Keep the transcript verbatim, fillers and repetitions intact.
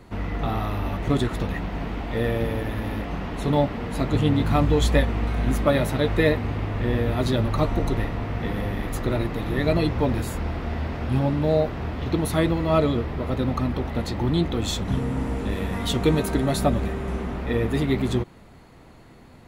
あプロジェクトで、えー、その作品に感動してインスパイアされて、えー、アジアの各国で、えー、作られている映画の一本です。日本のとても才能のある若手の監督たちごにんと一緒に、えー、一生懸命作りましたので、えー、ぜひ劇場